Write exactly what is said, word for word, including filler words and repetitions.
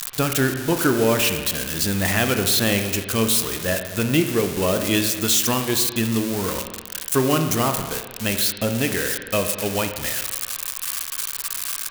Doctor Booker Washington is in the habit of saying jocosely that the Negro blood is the strongest in the world, for one drop of it makes a nigger of a white man.